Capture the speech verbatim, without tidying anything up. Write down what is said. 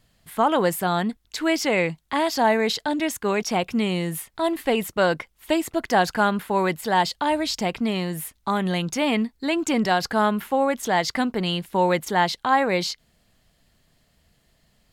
Follow us on Twitter at Irish underscore Tech News, on Facebook, facebook.com forward slash Irish Tech News, on LinkedIn, linkedin.com forward slash company forward slash Irish